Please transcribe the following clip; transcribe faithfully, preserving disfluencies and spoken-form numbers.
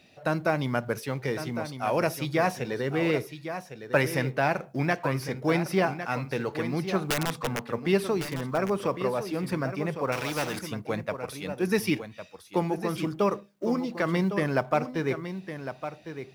tanta animadversión que decimos, animadversión ahora sí ya se le debe sí ya se le debe presentar una consecuencia una ante lo que muchos vemos como tropiezo y sin embargo su aprobación se mantiene por arriba del cincuenta por ciento. Es decir, como consultor únicamente en la parte de